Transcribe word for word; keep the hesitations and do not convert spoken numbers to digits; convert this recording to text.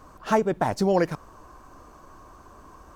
ให้ไปแปดชั่วโมงเลยครับ